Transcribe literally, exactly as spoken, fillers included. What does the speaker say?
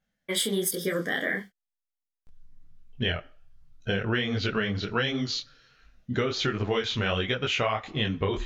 and she needs to hear better. Yeah. And it rings, it rings, it rings, goes through to the voicemail. You get the shock in both